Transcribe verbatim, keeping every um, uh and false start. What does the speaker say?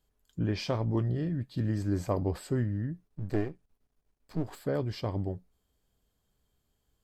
Les charbonniers utilisent les arbres feuillus des pour faire du charbon.